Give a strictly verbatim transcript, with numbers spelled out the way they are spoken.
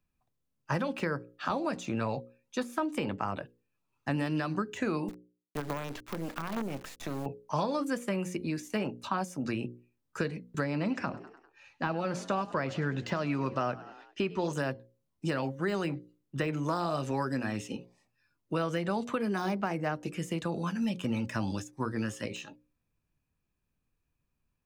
I don't care how much you know, just something about it. And then number two, you're going to put an I next to all of the things that you think possibly could bring an income. Now, I want to stop right here to tell you about people that, you know, really, they love organizing. Well, they don't put an I by that because they don't want to make an income with organization.